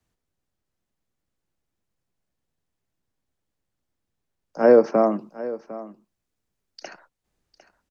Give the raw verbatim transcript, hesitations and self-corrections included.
ايوه فعلا، ايوه فعلا.